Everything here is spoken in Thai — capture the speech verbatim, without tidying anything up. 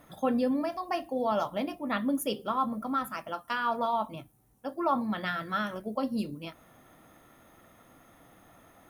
คนเยอะมึงไม่ต้องไปกลัวหรอกแล้วเนี่ยกูนัดมึงสิบรอบมึงก็มาสายไปแล้วเก้ารอบเนี่ยแล้วกูรอมึงมานานมากแล้วกูก็หิวเนี่ย